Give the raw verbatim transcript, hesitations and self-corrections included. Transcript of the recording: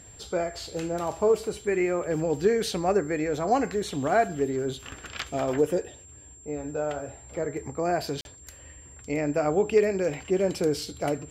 specs, and then I'll post this video, and we'll do some other videos. I want to do some riding videos uh, with it, and uh, got to get my glasses, and uh, we'll get into get into. I